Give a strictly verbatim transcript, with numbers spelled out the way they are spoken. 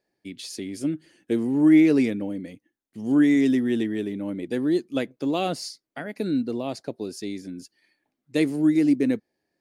each season. They really annoy me. Really, really, really annoy me. They re- like the last, I reckon the last couple of seasons, they've really been a